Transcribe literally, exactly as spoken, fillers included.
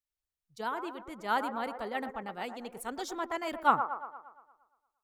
ஜாதி விட்டு ஜாதி மாறி கல்யாணம் பண்ணவன் இன்னைக்கு சந்தோஷமா தானே இருக்கான்.